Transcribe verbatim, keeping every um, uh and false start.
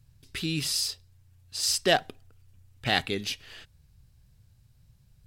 piece step package.